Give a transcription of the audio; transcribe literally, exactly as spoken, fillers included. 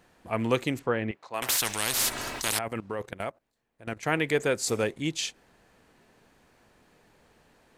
I'm looking for any clumps of rice that haven't broken up. And I'm trying to get that so that each